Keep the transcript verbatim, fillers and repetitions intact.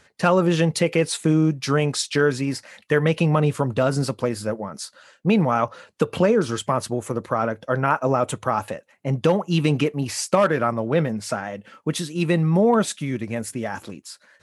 television, tickets, food, drinks, jerseys. They're making money from dozens of places at once. Meanwhile, the players responsible for the product are not allowed to profit. And don't even get me started on the women's side, which is even more skewed against the athletes.